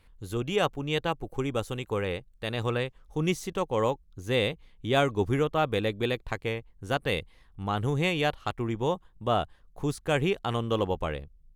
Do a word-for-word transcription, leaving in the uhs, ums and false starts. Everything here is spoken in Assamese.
যদি আপুনি এটা পুখুৰী বাছনি কৰে, তেনেহ'লে সুনিশ্চিত কৰক যে ইয়াৰ গভীৰতা বেলেগ বেলেগ থাকে যাতে মানুহে ইয়াত সাঁতুৰিব বা খোজ কাঢ়ি আনন্দ ল'ব পাৰে।